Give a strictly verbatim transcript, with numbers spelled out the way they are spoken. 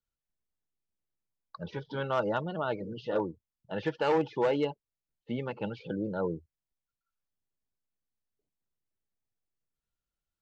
انا شفت منه يا عم، انا ما عجبنيش قوي. انا شفت اول شويه، في ما كانوش حلوين قوي.